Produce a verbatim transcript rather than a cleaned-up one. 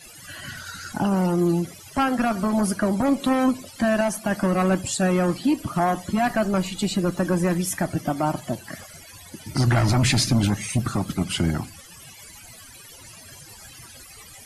Um, punk rock był muzyką buntu, teraz taką rolę przejął hip-hop. Jak odnosicie się do tego zjawiska, pyta Bartek. Zgadzam się z tym, że hip-hop to przejął.